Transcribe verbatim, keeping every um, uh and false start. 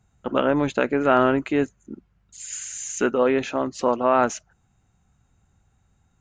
دغدغه مشترک زنانی که صدایشان سالها است